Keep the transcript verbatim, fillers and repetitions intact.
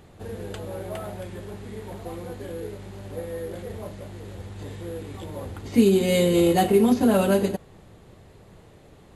Sí, eh, Lacrimosa la verdad que